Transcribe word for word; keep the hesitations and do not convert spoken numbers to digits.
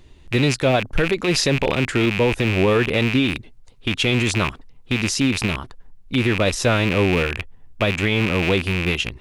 Then is God perfectly simple and true both in word and deed. He changes not, he deceives not, either by sign or word, by dream or waking vision.